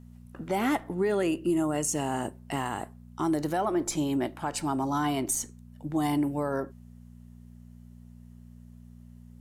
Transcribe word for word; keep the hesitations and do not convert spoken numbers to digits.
that really, you know, as a, uh, on the development team at Pachamama Alliance, when we're